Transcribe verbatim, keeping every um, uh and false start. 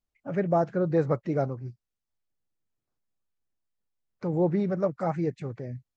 और फिर बात करो देशभक्ति गानों की, तो वो भी मतलब काफी अच्छे होते हैं.